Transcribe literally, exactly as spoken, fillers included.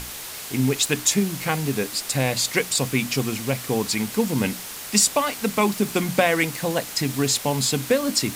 in which the two candidates tear strips off each other's records in government, despite the both of them bearing collective responsibility